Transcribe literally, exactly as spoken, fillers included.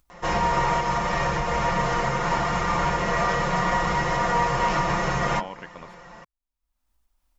No reconoce.